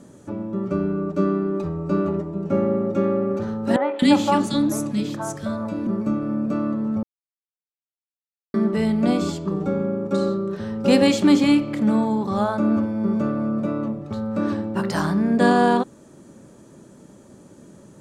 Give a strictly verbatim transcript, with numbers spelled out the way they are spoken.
Wenn ich auch sonst nichts kann, bin ich gut, gebe ich mich ignorant, packt andere